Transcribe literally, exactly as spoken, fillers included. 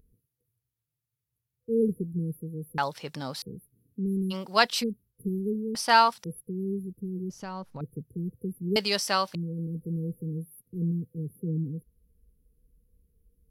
Self-hypnosis. Meaning what you tell yourself, the stories you tell yourself, what you practice with yourself in your imagination is a form of